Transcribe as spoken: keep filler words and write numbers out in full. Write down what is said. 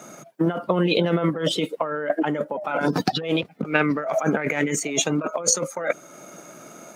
not only in a membership or ano po, parang joining a member of an organization, but also for